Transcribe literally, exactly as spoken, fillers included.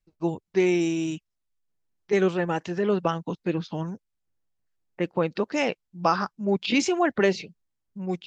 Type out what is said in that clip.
de, de los remates de los bancos, pero son, te cuento que baja muchísimo el precio, much-